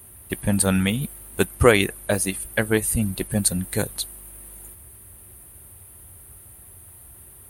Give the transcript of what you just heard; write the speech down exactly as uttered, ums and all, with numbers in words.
depends on me, but pray as if everything depends on God.